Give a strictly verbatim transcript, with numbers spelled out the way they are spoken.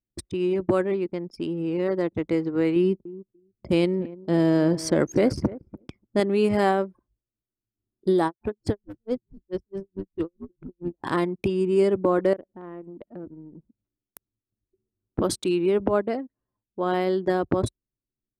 exterior border, you can see here that it is very thin uh, surface. Then we have lateral surface. This is the anterior border and um, posterior border, while the post